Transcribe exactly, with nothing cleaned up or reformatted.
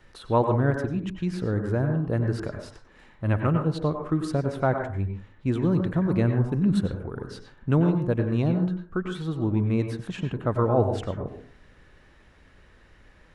while the merits of each piece are examined and discussed, and if none of his stock proves satisfactory, he is willing to come again with a new set of wares, knowing that in the end, purchases will be made sufficient to cover all his trouble.